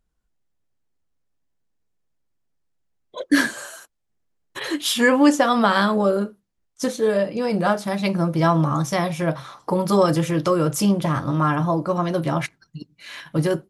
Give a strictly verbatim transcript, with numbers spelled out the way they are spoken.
实不相瞒，我就是因为你知道，前段时间可能比较忙，现在是工作就是都有进展了嘛，然后各方面都比较顺利，我就